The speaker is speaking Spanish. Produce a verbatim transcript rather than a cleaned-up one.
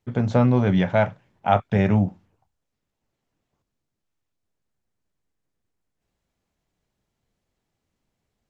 pensando de viajar a Perú.